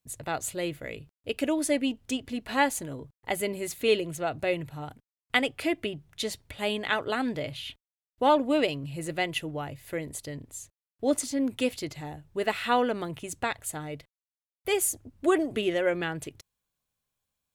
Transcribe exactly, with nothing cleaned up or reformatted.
about slavery. It could also be deeply personal, as in his feelings about Bonaparte, and it could be just plain outlandish. While wooing his eventual wife, for instance, Waterton gifted her with a howler monkey's backside. This wouldn't be the romantic